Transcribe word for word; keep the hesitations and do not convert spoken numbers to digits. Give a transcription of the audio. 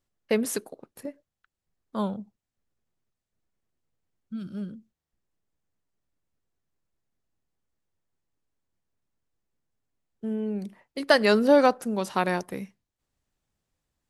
재밌을 것 같아. 어. 응, 응. 음, 일단 연설 같은 거 잘해야 돼.